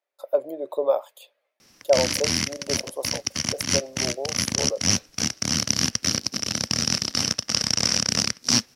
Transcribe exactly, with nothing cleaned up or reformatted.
avenue de Comarque, quarante-sept mille deux cent soixante, Castelmoron-sur-Lot.